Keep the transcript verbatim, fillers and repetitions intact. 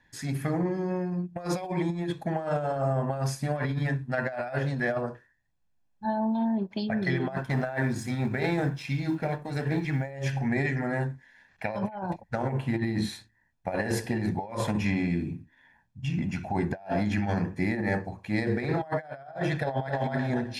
Sim, foi um- umas aulinhas com uma, uma senhorinha na garagem dela. Ah, Aquele entendi. maquináriozinho bem antigo, aquela coisa bem de médico mesmo, né? Aquela Aham. função que eles, parece que eles gostam de, de, de cuidar ali, de manter, né? Porque é bem numa garagem, aquela maquininha